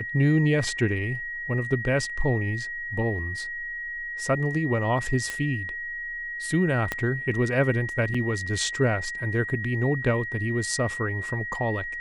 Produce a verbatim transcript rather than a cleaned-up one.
At noon yesterday, one of the best ponies, Bones, suddenly went off his feed. Soon after, it was evident that he was distressed, and there could be no doubt that he was suffering from colic.